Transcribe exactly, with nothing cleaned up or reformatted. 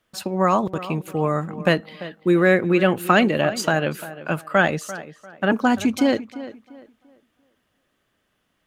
That's what we're all looking for, but we re- we don't find it outside of, of Christ. But I'm glad you did.